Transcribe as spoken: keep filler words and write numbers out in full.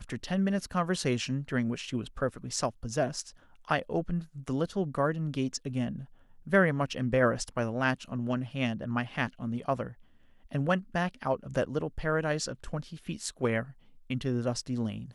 After ten minutes' conversation, during which she was perfectly self-possessed, I opened the little garden gate again, very much embarrassed by the latch on one hand and my hat on the other, and went back out of that little paradise of twenty feet square into the dusty lane.